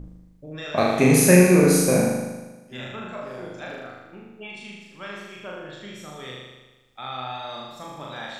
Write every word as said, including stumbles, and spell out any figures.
Akdeniz sayılıyor orası da. Yeah.